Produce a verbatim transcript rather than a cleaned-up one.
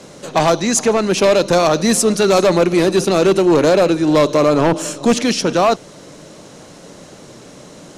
अहादीस के बाद मशहूरत है, अहादीस उनसे ज्यादा मरवी है जिसने हज़रत अबू हुरैरा रज़ियल्लाहु ताला अन्हु कुछ की शुजाअत